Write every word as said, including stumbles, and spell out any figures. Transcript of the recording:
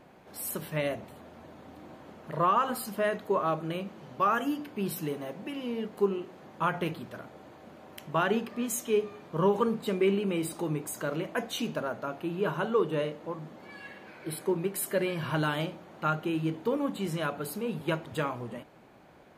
सफेद, राल सफेद को आपने बारीक पीस लेना है, बिल्कुल आटे की तरह बारीक पीस के रोगन चमेली में इसको मिक्स कर लें अच्छी तरह, ताकि ये हल हो जाए। और इसको मिक्स करें, हलाएं, ताकि ये दोनों चीजें आपस में यकजा हो जाएं।